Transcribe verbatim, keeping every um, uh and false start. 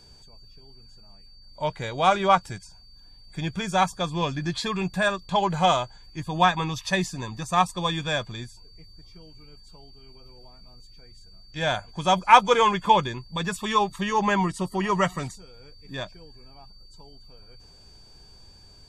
to have the children tonight. Okay, while you're at it, can you please ask as well, did the children tell told her if a white man was chasing them? Just ask her while you're there, please. If the children have told her whether a white man's chasing her? Yeah, because I've, I've got it on recording, but just for your, for your memory, so for your reference. Her if yeah. the children have told her